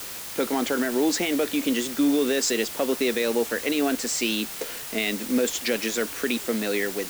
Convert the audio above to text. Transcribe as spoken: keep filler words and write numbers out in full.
Pokemon Tournament Rules Handbook. You can just Google this. It is publicly available for anyone to see, and most judges are pretty familiar with